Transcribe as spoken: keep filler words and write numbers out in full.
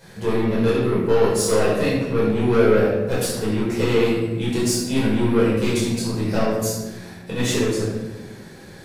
during the Milgram Board. So I think when you were at PepsiCo U K, you did, you know, you were engaging in some of the health initiatives.